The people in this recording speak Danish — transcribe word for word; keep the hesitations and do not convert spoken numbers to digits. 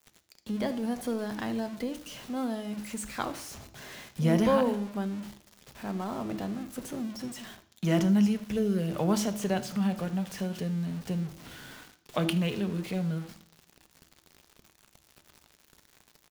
Ida, du har taget I Love Dick med Chris Kraus. Ja, det har jeg. Man hører meget om i Danmark for tiden, synes jeg. Ja, den er lige blevet oversat til dansk. Nu har jeg godt nok taget den, den originale udgave med.